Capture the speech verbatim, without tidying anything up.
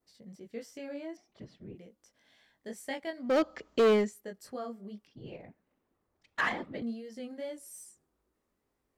questions. If you're serious, just read it. The second book is The twelve-Week Year. I have been using this